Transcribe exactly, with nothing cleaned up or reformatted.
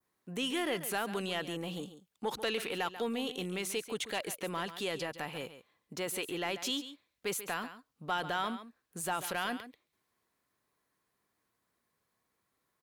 دیگر اجزاء بنیادی نہیں، مختلف علاقوں میں ان میں سے کچھ کا استعمال کیا جاتا ہے، جیسے الائچی، پستہ، بادام، زعفران،